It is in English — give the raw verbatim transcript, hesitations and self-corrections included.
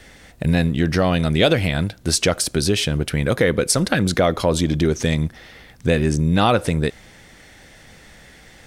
And then you're drawing, on the other hand, this juxtaposition between, okay, but sometimes God calls you to do a thing that is not a thing that